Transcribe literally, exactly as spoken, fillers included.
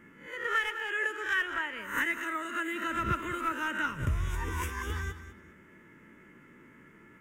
तुम्हारे करोड़ों का कारोबार है। अरे करोड़ों का नहीं खाता, पकड़ों का खाता।